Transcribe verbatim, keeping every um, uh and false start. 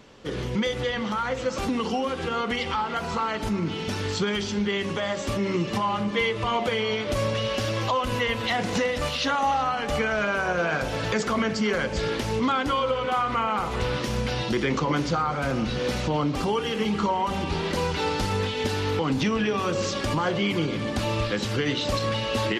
Mit dem heißesten Ruhrderby aller Zeiten zwischen den Besten von B V B und dem F C Schalke. Es kommentiert Manolo Lama mit den Kommentaren von Poli Rincon und Julius Maldini. Es spricht